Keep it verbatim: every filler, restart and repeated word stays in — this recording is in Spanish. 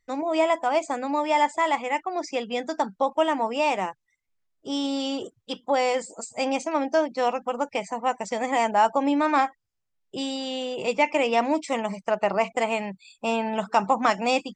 no movía la cabeza, no movía las alas, era como si el viento tampoco la moviera. Y, y pues en ese momento yo recuerdo que esas vacaciones las andaba con mi mamá y ella creía mucho en los extraterrestres, en, en los campos magnéticos